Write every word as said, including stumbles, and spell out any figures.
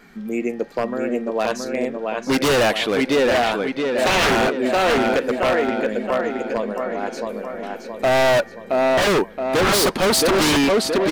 meeting the plumber meeting in the, the last game. The last we did actually. We did actually. We did. Sorry, sorry, you got the party. You got the party. The plumber. Last plumber. Uh, uh, oh, there was supposed to be supposed to